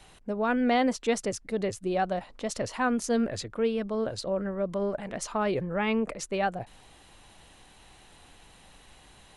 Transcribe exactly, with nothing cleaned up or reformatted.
The one man is just as good as the other, just as handsome, as agreeable, as honorable, and as high in rank as the other.